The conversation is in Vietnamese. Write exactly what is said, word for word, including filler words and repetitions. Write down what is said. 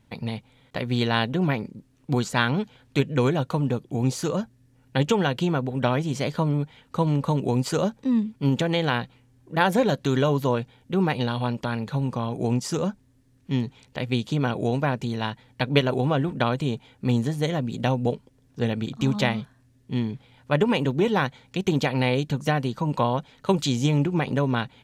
này. Tại vì là Đức Mạnh buổi sáng tuyệt đối là không được uống sữa. Nói chung là khi mà bụng đói thì sẽ không không không uống sữa. Ừ. Ừ, cho nên là đã rất là từ lâu rồi Đức Mạnh là hoàn toàn không có uống sữa. Ừ, tại vì khi mà uống vào thì là, đặc biệt là uống vào lúc đói thì mình rất dễ là bị đau bụng, rồi là bị tiêu chảy. Ừ. Và Đức Mạnh được biết là cái tình trạng này thực ra thì không có không chỉ riêng Đức Mạnh đâu, mà